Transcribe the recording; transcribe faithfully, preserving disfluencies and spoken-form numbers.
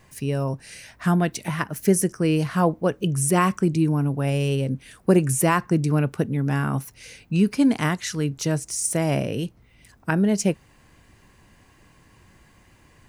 feel, how much how, physically, how what exactly do you want to weigh, and what exactly do you want to put in your mouth. You can actually just say, I'm going to take